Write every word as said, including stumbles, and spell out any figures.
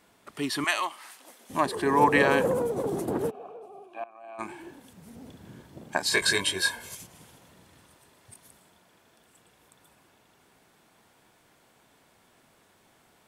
a piece of metal, nice clear audio, down around at six inches.